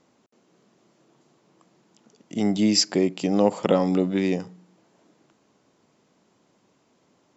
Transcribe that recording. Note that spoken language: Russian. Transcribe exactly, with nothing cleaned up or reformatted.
индийское кино храм любви